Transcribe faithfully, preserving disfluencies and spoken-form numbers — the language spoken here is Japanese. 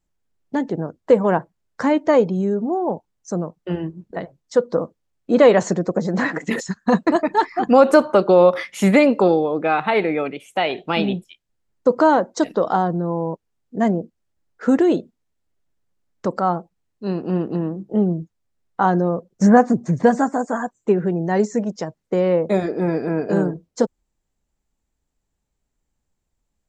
なんていうのって、ほら、変えたい理由も、その、うん、ちょっと、イライラするとかじゃなくてさ。もうちょっとこう、自然光が入るようにしたい、毎日。うん、とか、ちょっとあの、何古いとか、うんうんうん。うん。あの、ズザズズザザザザっていう風になりすぎちゃって、うんうんうんうん。うん、ちょっと